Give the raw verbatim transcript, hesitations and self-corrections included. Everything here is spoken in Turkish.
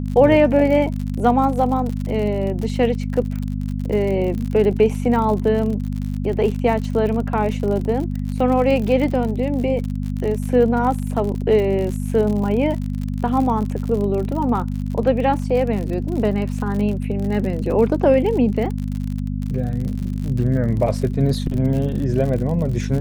Oraya böyle zaman zaman e, dışarı çıkıp e, böyle besin aldığım ya da ihtiyaçlarımı karşıladığım, sonra oraya geri döndüğüm bir e, sığınağa e, sığınmayı daha mantıklı bulurdum ama o da biraz şeye benziyor değil mi? Ben Efsaneyim filmine benziyor. Orada da öyle miydi? Yani bilmiyorum, bahsettiğiniz filmi izlemedim ama düşün,